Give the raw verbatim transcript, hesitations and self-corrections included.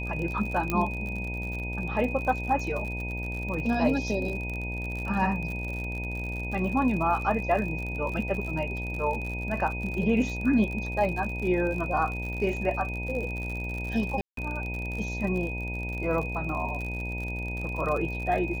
ハリー・ポッターの、あのハリー・ポッタースタジオも行きたいし、はい、まあ、日本にもあるっちゃあるんですけど、まあ、行ったことないですけど、なんかイギリスに行きたいなっていうのがベースであって、はい、そこから一緒にヨーロッパのところ行きたいです